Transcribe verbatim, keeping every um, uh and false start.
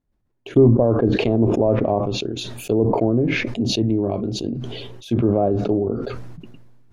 Two of Barca's camouflage officers, Philip Cornish and Sidney Robinson, supervised the work.